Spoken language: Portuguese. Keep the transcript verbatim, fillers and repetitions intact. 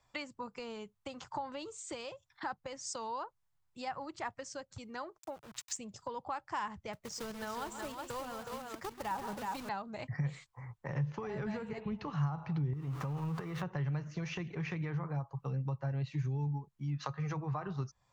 isso, porque tem que convencer a pessoa, e a, a pessoa que não, tipo assim, que colocou a carta e a pessoa não, não aceitou, ela, ela fica brava no final, né? É, foi, é, eu joguei é... muito rápido ele, então eu não peguei estratégia, mas assim, eu cheguei, eu cheguei a jogar, porque eu lembro que botaram esse jogo, e só que a gente jogou vários outros.